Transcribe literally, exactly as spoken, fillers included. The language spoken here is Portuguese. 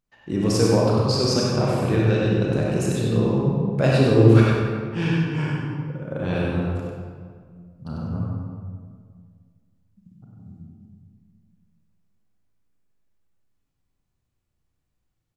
E você volta como se o sangue tá frio dali, até aquecer de novo, perde de novo. É, não, não, não.